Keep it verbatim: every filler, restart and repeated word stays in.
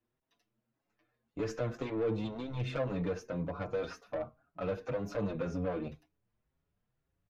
"Jestem w tej łodzi nie niesiony gestem bohaterstwa, ale wtrącony bez woli."